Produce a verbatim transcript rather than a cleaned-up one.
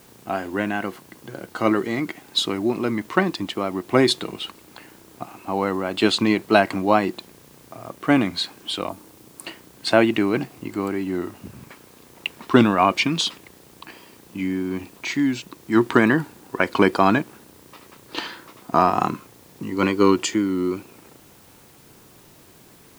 I ran out of uh, color ink, so it wouldn't let me print until I replaced those. Um, however, I just need black and white uh, printings, so that's how you do it. You go to your printer options, you choose your printer, right click on it. Um, you're going to go to